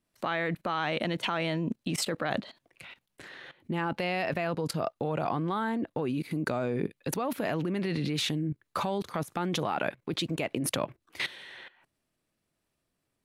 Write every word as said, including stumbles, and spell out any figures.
inspired by an Italian Easter bread. Okay. Now, they're available to order online, or you can go as well for a limited edition cold cross bun gelato, which you can get in store.